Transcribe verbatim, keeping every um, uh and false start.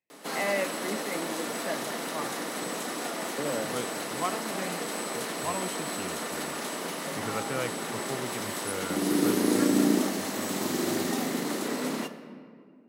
Everything was set like fire. Yeah. But why don't we why don't we shoot you? Because I feel like before we get into the presentation,